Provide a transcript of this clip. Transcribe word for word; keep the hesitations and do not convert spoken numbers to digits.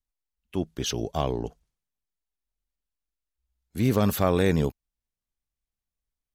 Tuppisuu Allu. Vivan Falleniu.